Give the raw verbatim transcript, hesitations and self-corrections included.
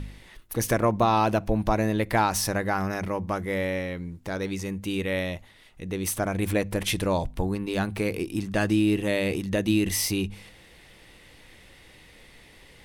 Questa è roba da pompare nelle casse, raga, non è roba che te la devi sentire e devi stare a rifletterci troppo. Quindi anche il da dire, il da dirsi